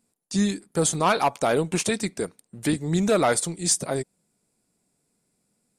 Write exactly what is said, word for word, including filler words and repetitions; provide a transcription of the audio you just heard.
Die Personalabteilung bestätigte, wegen Minderleistung ist eine